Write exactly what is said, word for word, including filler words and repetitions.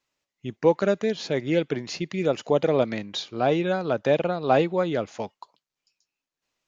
Hipòcrates seguia el principi dels quatre elements: l'aire, la terra, l'aigua i el foc.